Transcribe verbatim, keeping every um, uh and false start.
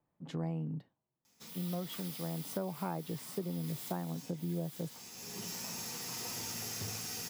drained. Emotions ran so high just sitting in the silence of the U S S.